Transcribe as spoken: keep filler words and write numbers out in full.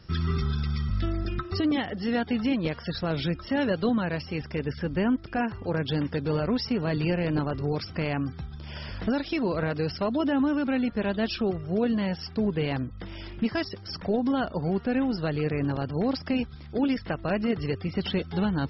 Сёння дзевяты дзень, як сышла з жыцця вядомая расійская дысідэнтка, ураджэнка Беларусі Валерыя Навадворская. З архіву «Радыё Свабода» мы выбралі перадачу «Вольная студыя». Міхась Скобла гутарыў з Валерыяй Навадворскай у лістападзе две тысячи дванадцатого